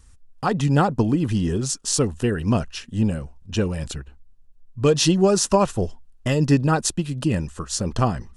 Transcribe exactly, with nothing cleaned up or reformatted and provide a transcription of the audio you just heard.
"I do not believe he is so very much, you know," Joe answered. But she was thoughtful and did not speak again for some time.